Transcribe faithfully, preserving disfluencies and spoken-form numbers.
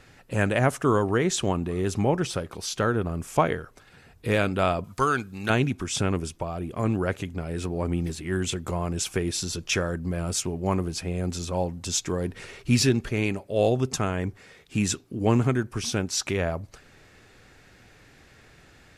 And after a race one day, his motorcycle started on fire and uh, burned ninety percent of his body, unrecognizable. I mean, his ears are gone, his face is a charred mess, one of his hands is all destroyed. He's in pain all the time. He's one hundred percent scab.